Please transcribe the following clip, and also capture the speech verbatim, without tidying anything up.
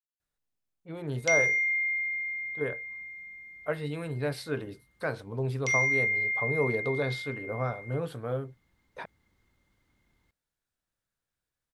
因为你在对，而且因为你在市里干什么东西都方便，你朋友也都在市里的话，没有什么